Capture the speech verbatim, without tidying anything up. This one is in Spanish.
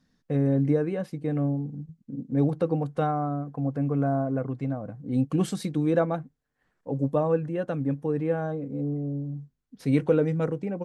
eh, el día a día, así que no, me gusta cómo está, cómo tengo la, la rutina ahora. E incluso si tuviera más ocupado el día, también podría eh, seguir con la misma rutina